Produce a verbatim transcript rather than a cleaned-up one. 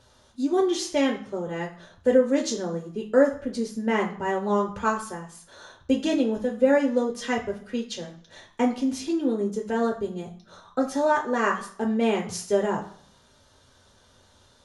You understand, Clodagh, that originally the earth produced men by a long process, beginning with a very low type of creature, and continually developing it, until at last a man stood up."